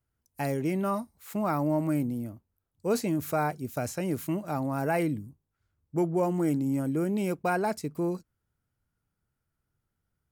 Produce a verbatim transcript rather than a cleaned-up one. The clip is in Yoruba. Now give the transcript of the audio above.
àìríná fún àwọn ọmọ ènìyàn ó sì ń fa ìfàsẹ́yìn fún àwọn ará ìlú. Gbogbo ọmọ ènìyàn ló ní ipa láti kó